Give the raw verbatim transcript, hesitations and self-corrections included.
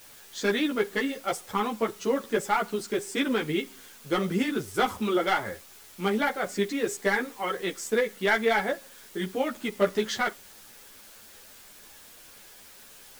शरीर में कई स्थानों पर चोट के साथ उसके सिर में भी गंभीर जख्म लगा है। महिला का सीटी स्कैन और एक्सरे किया गया है। रिपोर्ट की प्रतीक्षा